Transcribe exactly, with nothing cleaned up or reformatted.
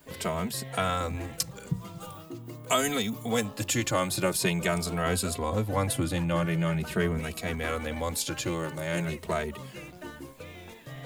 of times. Um, only went the two times that I've seen Guns N' Roses live. Once was in nineteen ninety-three when they came out on their Monster Tour, and they only played